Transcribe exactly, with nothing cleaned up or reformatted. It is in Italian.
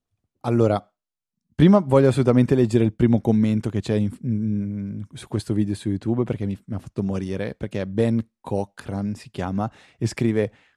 Allora, prima voglio assolutamente leggere il primo commento che c'è in, in, su questo video su YouTube, perché mi, mi ha fatto morire, perché Ben Cochran si chiama, e scrive: